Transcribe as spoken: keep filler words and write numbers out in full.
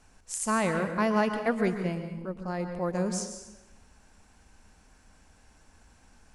Sire, I like everything, replied Porthos.